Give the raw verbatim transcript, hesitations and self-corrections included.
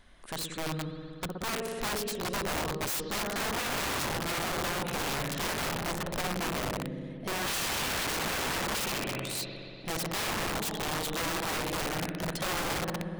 First room, a bright-faced little girl with sparkling eyes and long hair tied with a bun and shapes. His arms closed over her, the towel,